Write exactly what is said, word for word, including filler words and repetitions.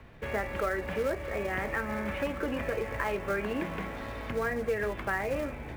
That gorgeous. Ayan. Ang shade ko dito is Ivory one oh five.